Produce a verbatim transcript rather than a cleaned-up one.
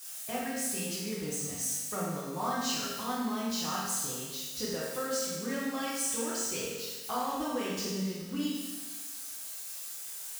Every stage of your business, from the launch your online shop stage to the first real-life store stage, all the way to the new week.